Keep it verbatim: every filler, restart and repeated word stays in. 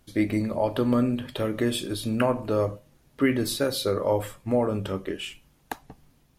Speaking Ottoman Turkish is not the predecessor of modern Turkish.